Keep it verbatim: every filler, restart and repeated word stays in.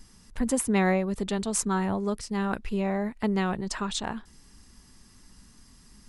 Princess Mary, with a gentle smile, looked now at Pierre and now at Natasha.